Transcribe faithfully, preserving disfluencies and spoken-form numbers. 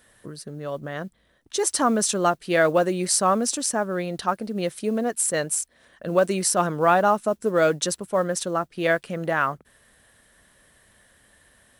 resumed the old man. "Just tell Mister Lapierre whether you saw Mister Savareen talking to me a few minutes since, and whether you saw him ride off up the road just before Mister Lapierre came down."